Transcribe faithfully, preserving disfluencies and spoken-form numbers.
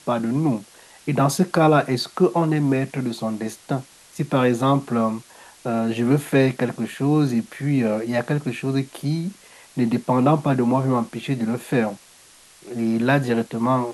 pas de nous. Et dans ce cas-là, est-ce qu'on est maître de son destin? Si par exemple, euh, je veux faire quelque chose et puis euh, il y a quelque chose qui, ne dépendant pas de moi, veut m'empêcher de le faire. Et là, directement,